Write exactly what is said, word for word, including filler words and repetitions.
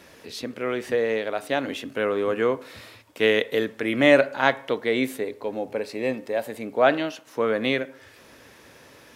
Siempre lo dice Graciano y siempre lo digo yo, que el primer acto que hice como presidente hace cinco años fue venir